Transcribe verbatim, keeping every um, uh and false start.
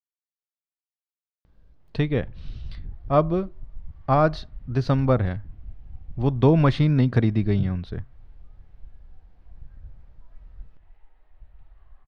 ठीक है। अब आज दिसंबर है, वो दो मशीन नहीं खरीदी गई हैं उनसे।